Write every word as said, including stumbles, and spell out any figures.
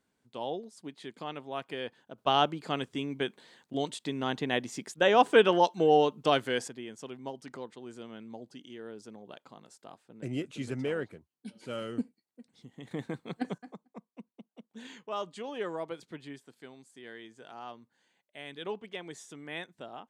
dolls, which are kind of like a, a Barbie kind of thing, but launched in nineteen eighty-six. They offered a lot more diversity and sort of multiculturalism and multi-eras and all that kind of stuff. And, and yet she's American, so... Well, Julia Roberts produced the film series, um, and it all began with Samantha